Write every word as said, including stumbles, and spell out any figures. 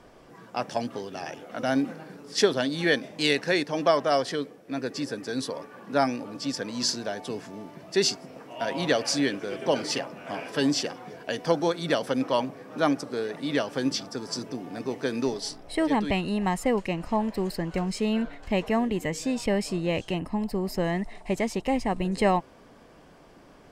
啊同步来啊，咱秀传医院也可以通报到秀那个基层诊所，让我们基层的医师来做服务，这是呃医疗资源的共享啊分享。 哎，透过医疗分工，让这个医疗分级这个制度能够更落实。秀传病院嘛设有健康咨询中心，提供二十四小时的健康咨询，或者是介绍民众